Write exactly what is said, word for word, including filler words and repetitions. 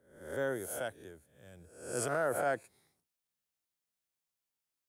very effective. And as a matter of fact,